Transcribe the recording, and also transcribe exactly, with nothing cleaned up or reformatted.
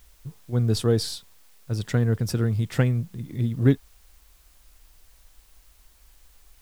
win this race as a trainer, considering he trained, he, he